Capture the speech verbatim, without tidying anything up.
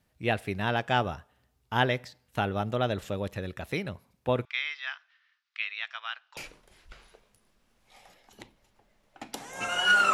Y al final acaba Alex salvándola del fuego este del casino. Porque ella quería acabar con...